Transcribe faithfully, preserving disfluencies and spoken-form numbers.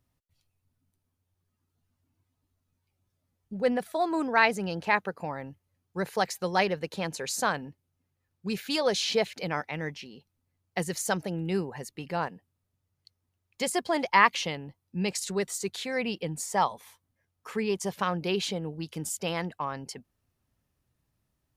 When the full moon rising in Capricorn reflects the light of the Cancer sun, we feel a shift in our energy, as if something new has begun. Disciplined action mixed with security in self creates a foundation we can stand on to